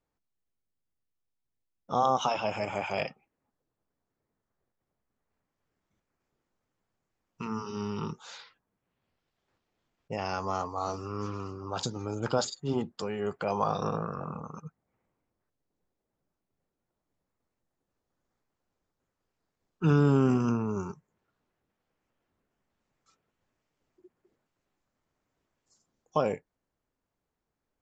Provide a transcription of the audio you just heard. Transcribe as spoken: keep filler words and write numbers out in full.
ああ、はいはいはいはいはい。うーん。いやー、まあまあ、うーん。まあちょっと難しいというか、まあ、うーん。うーん。はい。